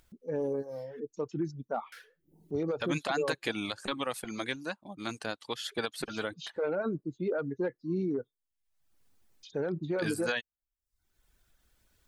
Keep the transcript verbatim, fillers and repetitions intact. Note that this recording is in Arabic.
آه، التطريز بتاعها، ويبقى طب في انت صياغه. عندك الخبرة في المجال ده ولا انت هتخش كده بصدرك؟ اشتغلت فيه قبل كده كتير، اشتغلت فيه قبل كده. ازاي؟